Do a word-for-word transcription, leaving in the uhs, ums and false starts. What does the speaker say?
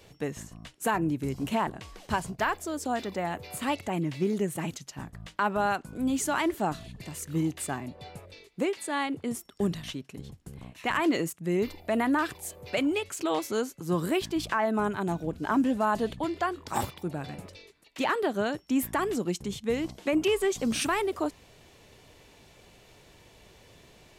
bist, sagen die wilden Kerle. Passend dazu ist heute der Zeig deine wilde Seite-Tag. Aber nicht so einfach, das Wildsein. Wildsein ist unterschiedlich. Der eine ist wild, wenn er nachts, wenn nichts los ist, so richtig Allmann an der roten Ampel wartet und dann auch drüber rennt. Die andere, die ist dann so richtig wild, wenn die sich im Schweinekostüm